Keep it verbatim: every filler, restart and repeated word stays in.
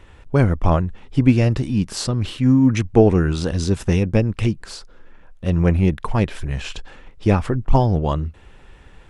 Whereupon he began to eat some huge boulders as if they had been cakes, and when he had quite finished, he offered Paul one.